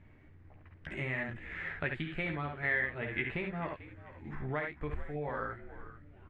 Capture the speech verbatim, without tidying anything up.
And like he came up here, like it came out right before